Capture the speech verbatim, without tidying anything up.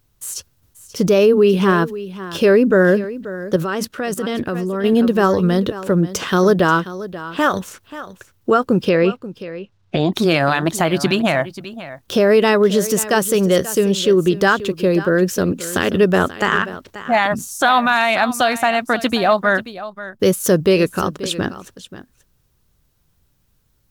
Today we have Carrie Burr, the Vice President of Learning and Development from Teladoc Health. Welcome, Carrie. Thank you. I'm excited to be here. Carrie and I were just discussing that soon she will be Doctor Carrie Berg, so I'm excited about that. Yes, so am I. I'm so excited for it to be over. It's a big accomplishment.